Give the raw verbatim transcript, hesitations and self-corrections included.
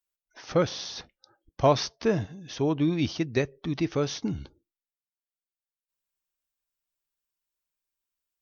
Føss, pass det så du ikke dett ut i føssen.